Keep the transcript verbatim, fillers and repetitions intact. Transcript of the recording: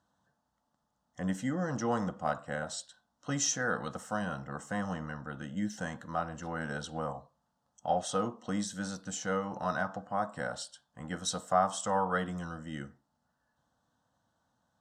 And if you are enjoying the podcast, please share it with a friend or family member that you think might enjoy it as well. Also, please visit the show on Apple Podcasts and give us a five-star rating and review.